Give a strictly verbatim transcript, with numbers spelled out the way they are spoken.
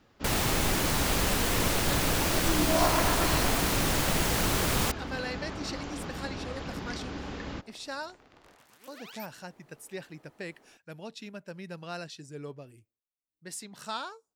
אבל האמת היא שהייתי שמחה לשאול אותך משהו. אפשר? עוד דקה אחת היא תצליח להתאפק, למרות שאמא תמיד אמרה לה שזה לא בריא. בשמחה?